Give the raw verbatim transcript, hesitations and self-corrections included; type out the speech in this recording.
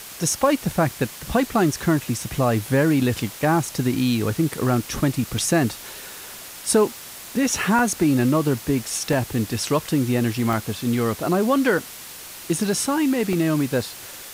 Despite the fact that the pipelines currently supply very little gas to the E U, I think around twenty percent. So this has been another big step in disrupting the energy market in Europe. And I wonder, is it a sign maybe, Naomi, that